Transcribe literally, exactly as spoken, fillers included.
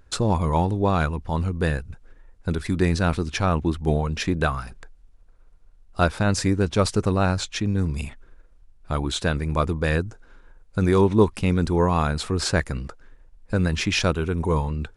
saw her all the while upon her bed, and a few days after the child was born she died. I fancy that just at the last she knew me. I was standing by the bed, and the old look came into her eyes for a second, and then she shuddered and groaned,